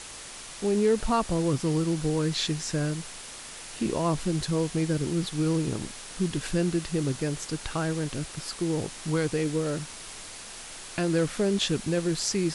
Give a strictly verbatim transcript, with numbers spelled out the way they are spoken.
"When your papa was a little boy," she said, "he often told me that it was William who defended him against a tyrant at the school where they were, and their friendship never ceased